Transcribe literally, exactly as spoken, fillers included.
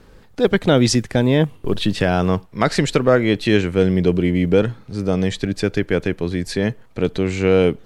To je pekná vizitka, nie? Určite áno. Maxim Štrbák je tiež veľmi dobrý výber z danej štyridsiatej piatej pozície, pretože